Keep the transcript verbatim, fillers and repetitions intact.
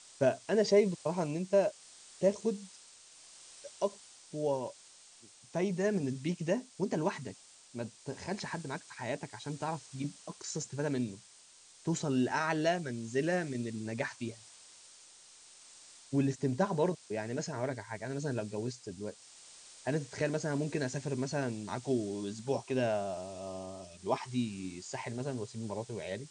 فأنا شايف بصراحة إن أنت تاخد أقوى فايدة من الpeak ده وأنت لوحدك، ما تدخّلش حد معاك في حياتك عشان تعرف تجيب أقصى استفادة منه، توصل لأعلى منزلة من النجاح فيها. والاستمتاع برضه، يعني مثلًا هاقول لك على حاجة، أنا مثلًا لو اتجوزت دلوقتي، هل أنت تتخيل مثلًا ممكن أسافر مثلًا معاكم أسبوع كده لوحدي الساحل مثلًا وأسيب مراتي وعيالي؟